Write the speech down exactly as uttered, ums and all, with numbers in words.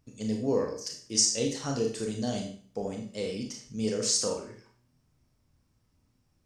in the world is eight hundred twenty-nine point eight meters tall.